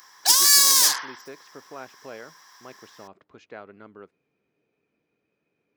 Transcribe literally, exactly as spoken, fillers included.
Additional monthly sticks for Flash Player. Microsoft pushed out a number of